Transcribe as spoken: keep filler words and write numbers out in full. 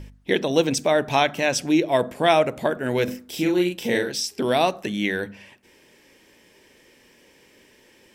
Here at the Live Inspired Podcast, we are proud to partner with Keeley Cares throughout the year.